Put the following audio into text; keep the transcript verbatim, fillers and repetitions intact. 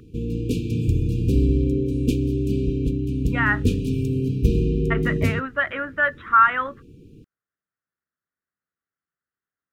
Yes. It was the, it was the child